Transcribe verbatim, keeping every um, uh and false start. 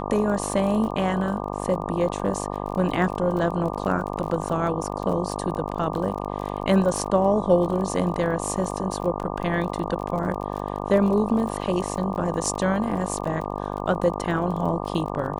they are saying, Anna," said Beatrice, when after eleven o'clock the bazaar was closed to the public, and the stall holders and their assistants were preparing to depart, their movements hastened by the stern aspect of the town hall keeper.